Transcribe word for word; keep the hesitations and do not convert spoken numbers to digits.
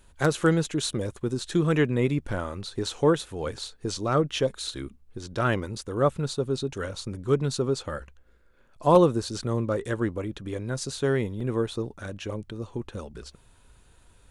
As for Mister Smith, with his two hundred and eighty pounds, his hoarse voice, his loud check suit, his diamonds, the roughness of his address, and the goodness of his heart, all of this is known by everybody to be a necessary and universal adjunct of the hotel business.